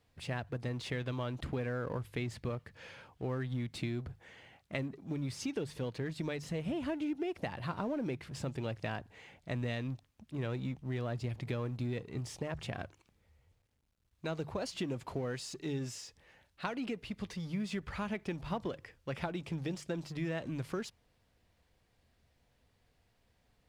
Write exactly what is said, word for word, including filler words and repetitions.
Snapchat, but then share them on Twitter or Facebook or YouTube. And when you see those filters, you might say, hey, how did you make that? How, I want to make something like that. And then, you know, you realize you have to go and do it in Snapchat. Now, the question, of course, is how do you get people to use your product in public? Like, how do you convince them to do that in the first place?